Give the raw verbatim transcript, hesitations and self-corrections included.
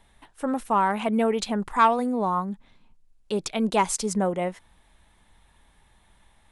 from afar, had noted him prowling along it and guessed his motive.